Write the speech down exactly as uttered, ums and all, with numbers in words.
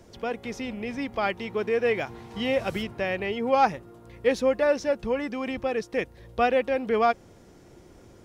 पर किसी निजी पार्टी को दे देगा, ये अभी तय नहीं हुआ है। इस होटल से थोड़ी दूरी पर स्थित पर्यटन विभाग